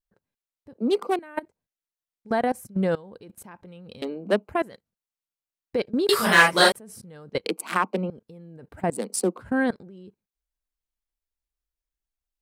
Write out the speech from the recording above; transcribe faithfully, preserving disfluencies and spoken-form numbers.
میکند, let us know it's happening in the present. But میکند lets us know that it's happening in the present. So currently,